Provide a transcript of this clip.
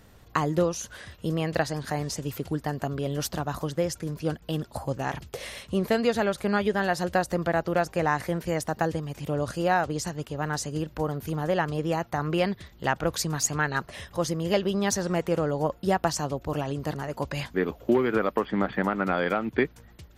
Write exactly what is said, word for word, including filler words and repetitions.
al dos, y mientras en Jaén se dificultan también los trabajos de extinción en Jodar. Incendios a los que no ayudan las altas temperaturas que la Agencia Estatal de Meteorología avisa de que van a seguir por encima de la media también la próxima semana. José Miguel Viñas es meteorólogo y ha pasado por la linterna de COPE. Del jueves de la próxima semana en adelante